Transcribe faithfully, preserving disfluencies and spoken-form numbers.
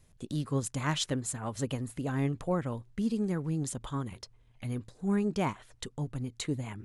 The eagles dashed themselves against the iron portal, beating their wings upon it, and imploring death to open it to them.